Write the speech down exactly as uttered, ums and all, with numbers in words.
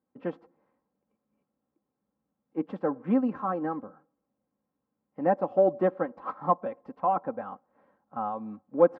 It's just, it's just a really high number. And that's a whole different topic to talk about. Um, what's